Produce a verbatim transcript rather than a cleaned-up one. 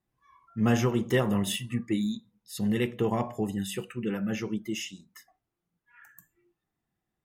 Majoritaire dans le sud du pays, son électorat provient surtout de la majorité chiite.